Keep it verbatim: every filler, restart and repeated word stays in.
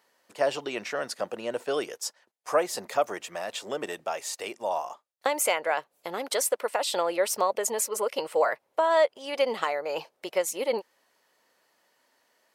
Casualty Insurance Company and Affiliates. Price and coverage match limited by state law. I'm Sandra, and I'm just the professional your small business was looking for. But you didn't hire me because you didn't...